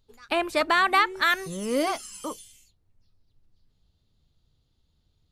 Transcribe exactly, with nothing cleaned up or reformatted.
Em sẽ báo đáp anh.